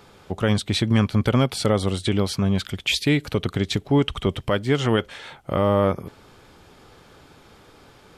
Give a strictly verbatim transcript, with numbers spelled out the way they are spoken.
Украинский сегмент интернета сразу разделился на несколько частей. Кто-то критикует, кто-то поддерживает.